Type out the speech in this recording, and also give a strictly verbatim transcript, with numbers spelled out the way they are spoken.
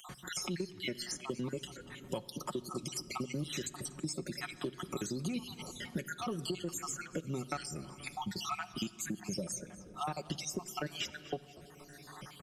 людей, на которых делается одноразово и цивилизация. А пятисот страничный опыт